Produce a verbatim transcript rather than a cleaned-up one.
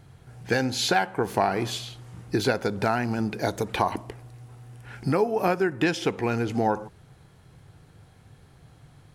then sacrifice is at the diamond at the top. No other discipline is more